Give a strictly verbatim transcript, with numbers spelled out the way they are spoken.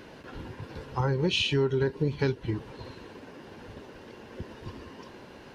I wish you'd let me help you.